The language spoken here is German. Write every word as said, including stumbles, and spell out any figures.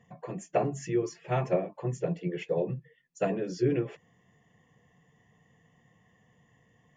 Constantius' Vater Konstantin gestorben, seine Söhne